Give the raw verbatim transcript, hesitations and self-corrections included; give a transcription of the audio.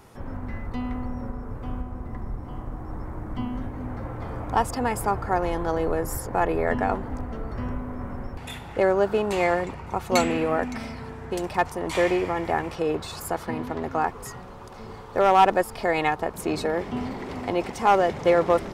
Last time I saw Carly and Lily was about a year ago. They were living near Buffalo, New York, being kept in a dirty, rundown cage, suffering from neglect. There were a lot of us carrying out that seizure, and you could tell that they were both